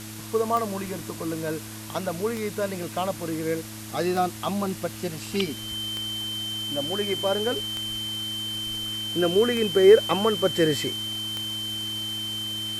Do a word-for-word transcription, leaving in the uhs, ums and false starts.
அற்புதமான மூலிகை எடுத்துக்கொள்ளுங்கள். அந்த மூலிகையை தான் நீங்கள் காணப்படுகிறீர்கள். அதுதான் அம்மன் பச்சரிசி. இந்த மூலிகை பாருங்கள். இந்த மூலிகையின் பெயர் அம்மன் பச்சரிசி.